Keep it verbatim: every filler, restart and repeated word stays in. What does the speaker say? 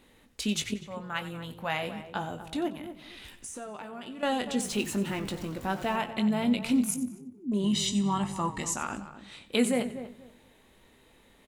teach people my unique way of doing it. So I want you to just take some time to think about that, and then consider the niche you want to focus on. Is it